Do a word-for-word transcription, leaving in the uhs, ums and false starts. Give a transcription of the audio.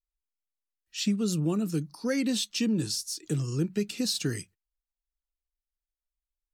She was one of the greatest gymnasts in Olympic history.